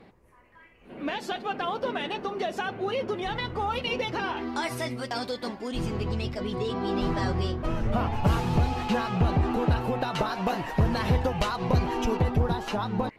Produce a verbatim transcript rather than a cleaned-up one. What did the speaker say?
मैं सच बताऊं तो मैंने तुम जैसा पूरी दुनिया में कोई नहीं देखा। और सच बताऊं तो तुम पूरी जिंदगी में कभी देख भी नहीं पाओगे। हाँ, बात बंद, नाक बंद, खोटा खोटा बात बंद, बनना है तो बाप बंद, छोटे थोड़ा शाप बंद।